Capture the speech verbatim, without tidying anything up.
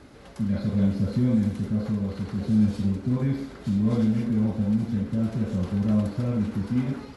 Las organizaciones, en este caso las asociaciones de productores, indudablemente vamos a tener mucha instancia para poder avanzar y discutir